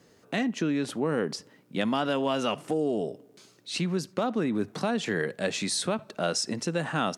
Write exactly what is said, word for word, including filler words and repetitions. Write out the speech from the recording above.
And Julia's words, "Your mother was a fool." She was bubbly with pleasure as she swept us into the house